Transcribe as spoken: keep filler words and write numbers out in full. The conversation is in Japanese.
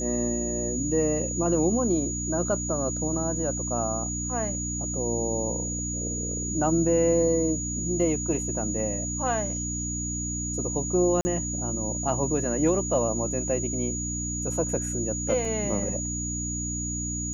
えー、でまあでも主に長かったのは東南アジアとか、はい、あと南米でゆっくりしてたんで、はい、ちょっと北欧はねあのあ北欧じゃないヨーロッパはもう全体的にちょっとサクサク進んじゃったので、えー